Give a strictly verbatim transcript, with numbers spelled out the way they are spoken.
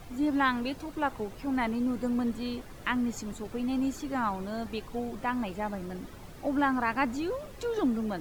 जेब्ला आं बे थफ्लाखौ खेवनानै नुदोंमोन दि आंनिसिम सफैनायनि सिगाङावनो बेखौ दांनाय जाबायमोन, अब्ला आं रागा दिउ दिउ जोंदोंमोन।